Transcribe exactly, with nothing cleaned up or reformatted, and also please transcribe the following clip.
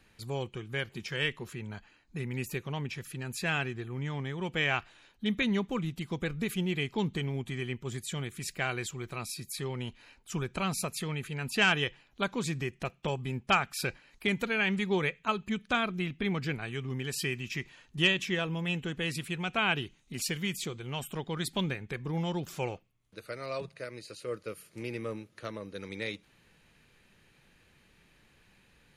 Svolto il vertice Ecofin dei ministri economici e finanziari dell'Unione Europea, l'impegno politico per definire i contenuti dell'imposizione fiscale sulle transizioni, sulle transazioni finanziarie, la cosiddetta Tobin Tax, che entrerà in vigore al più tardi il primo gennaio duemilasedici. Dieci al momento i paesi firmatari, il servizio del nostro corrispondente Bruno Ruffolo. The final outcome is a sort of minimum common denominator.